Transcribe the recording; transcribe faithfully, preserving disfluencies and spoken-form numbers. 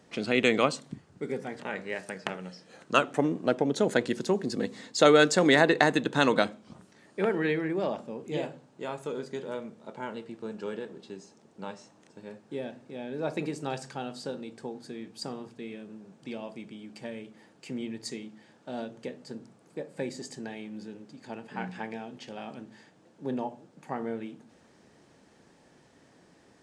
How you doing, guys? We're good, thanks. Hi, yeah, thanks for having us. No problem, no problem at all. Thank you for talking to me. So, uh, tell me, how did how did the panel go? It went really, really well, I thought. Yeah, yeah, yeah I thought it was good. Um, apparently, people enjoyed it, which is nice to hear. Yeah, yeah. I think it's nice to kind of certainly talk to some of the um, the R V B U K community, uh, get to get faces to names, and you kind of hang, mm. hang out and chill out. And we're not primarily